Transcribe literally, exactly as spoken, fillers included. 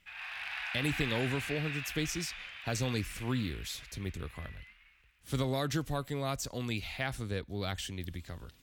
Anything over four hundred spaces has only three years to meet the requirement. For the larger parking lots, only half of it will actually need to be covered.